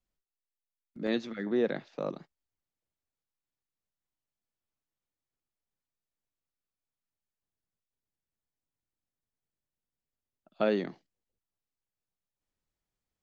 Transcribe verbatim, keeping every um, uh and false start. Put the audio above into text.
بنسبة كبيرة فعلا. ايوه.